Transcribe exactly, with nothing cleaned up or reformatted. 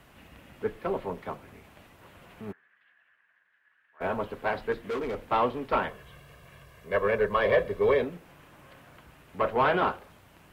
The telephone company. Hmm. I must have passed this building a thousand times. Never entered my head to go in. But why not?